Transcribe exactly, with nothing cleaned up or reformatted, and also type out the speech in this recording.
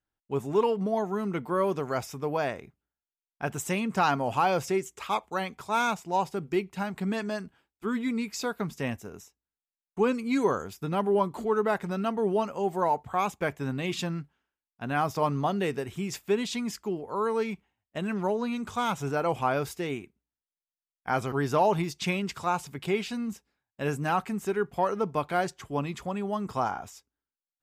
with little more room to grow the rest of the way. At the same time, Ohio State's top-ranked class lost a big-time commitment through unique circumstances. Quinn Ewers, the number one quarterback and the number one overall prospect in the nation, announced on Monday that he's finishing school early and enrolling in classes at Ohio State. As a result, he's changed classifications and is now considered part of the Buckeyes' twenty twenty-one class.